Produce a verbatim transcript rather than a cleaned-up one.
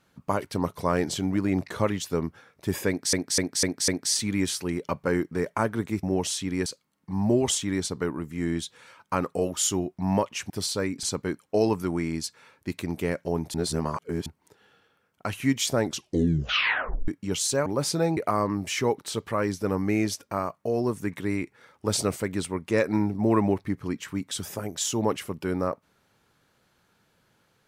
back to my clients and really encourage them to think, think, think, think, think seriously about the aggregate, more serious, more serious about reviews, and also much more sites about all of the ways they can get onto Zomato. A huge thanks to yourself for listening. I'm shocked, surprised and amazed at all of the great listener figures we're getting, more and more people each week, so thanks so much for doing that.